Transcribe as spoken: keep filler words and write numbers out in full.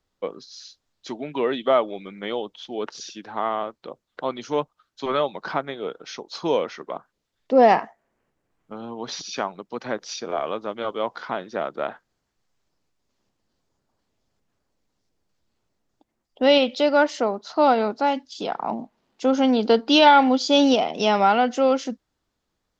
呃九宫格以外，我们没有做其他的。哦，你说昨天我们看那个手册是吧？对，嗯、我想的不太起来了，咱们要不要看一下再？所以这个手册有在讲，就是你的第二幕先演，演完了之后是